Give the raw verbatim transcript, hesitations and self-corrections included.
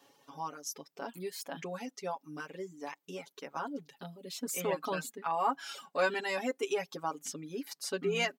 Haraldsdotter. Just det. Då hette jag Maria Ekevald. Ja, det känns så egentligen konstigt. Ja, och jag menar jag hette Ekevald som gift, så det mm.